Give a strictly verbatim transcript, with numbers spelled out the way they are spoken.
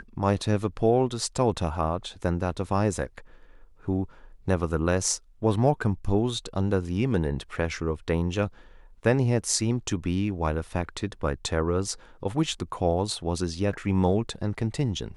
might have appalled a stouter heart than that of Isaac, who, nevertheless, was more composed under the imminent pressure of danger than he had seemed to be while affected by terrors of which the cause was as yet remote and contingent.